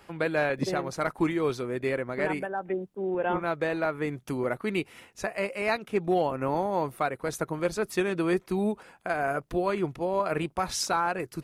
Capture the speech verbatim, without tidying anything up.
un bel, diciamo, sì. sarà curioso vedere magari una bella avventura. Una bella avventura. Quindi è, è anche buono fare questa conversazione dove tu eh, puoi un po' ripassare tutti